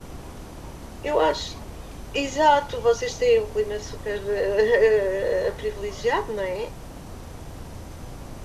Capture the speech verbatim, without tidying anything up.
Eu acho, exato, vocês têm um clima super uh, uh, privilegiado, não é?